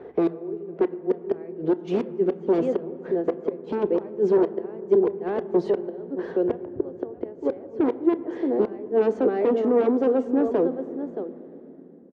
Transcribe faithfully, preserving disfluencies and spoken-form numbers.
É, hoje, no período da tarde do dia de vacinação, vai certinho quais as unidades e unidades funcionando, para a população ter acesso, né? Mas nós continuamos a vacinação.